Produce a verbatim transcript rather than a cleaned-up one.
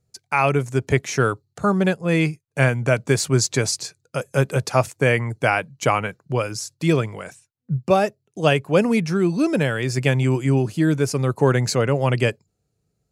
out of the picture permanently and that this was just a, a, a tough thing that Jonnet was dealing with. But like when we drew Luminaries, again, you, you will hear this on the recording, so I don't want to get